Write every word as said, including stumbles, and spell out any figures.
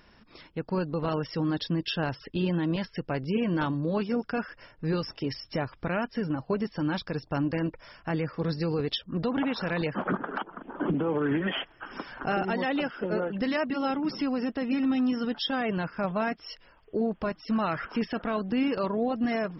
якое адбывалася ў начны час. І на месцы падзеі на могілках вёскі Сцяг працы знаходзіцца наш корэспандэнт Олег Хруздзіловіч. Добрый вечер, Олег. Добрый вечер. Олег, для Беларусі вось гэта вельмі незвычайна хаваць у пацьмах. Ці сапраўды родныя